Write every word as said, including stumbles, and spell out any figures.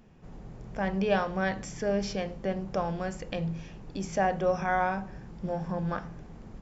Fandi Ahmad Sir Shenton Thomas and Isadhora Mohamed